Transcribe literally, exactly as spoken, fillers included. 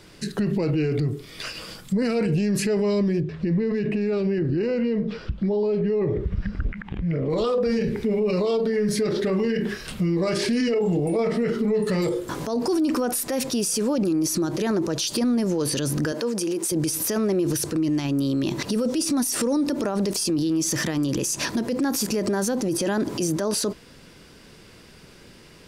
К победу. Мы гордимся вами, и мы, ветераны, верим в молодежь. Рады, радуемся, что вы, Россия, в ваших руках. Полковник в отставке и сегодня, несмотря на почтенный возраст, готов делиться бесценными воспоминаниями. Его письма с фронта, правда, в семье не сохранились. Но пятнадцать лет назад ветеран издал собственный